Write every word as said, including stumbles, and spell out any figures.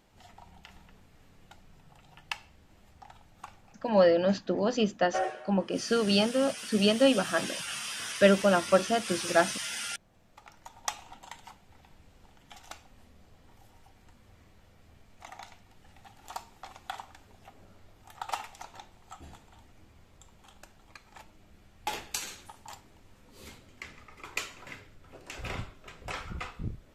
Como de unos tubos y estás como que subiendo, subiendo y bajando, pero con la fuerza de tus brazos.